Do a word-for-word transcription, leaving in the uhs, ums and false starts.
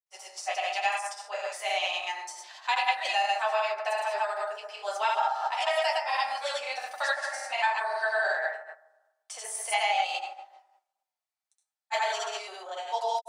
to digest what you're saying, and I agree that that's how I, that's how I work with people as well. I guess that I'm really, you're the first person I've ever heard to say, I really do, like, both